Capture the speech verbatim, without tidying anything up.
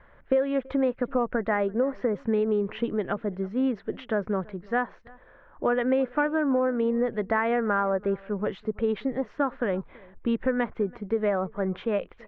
Failure to make a proper diagnosis may mean treatment of a disease which does not exist, or it may furthermore mean that the dire malady from which the patient is suffering be permitted to develop unchecked.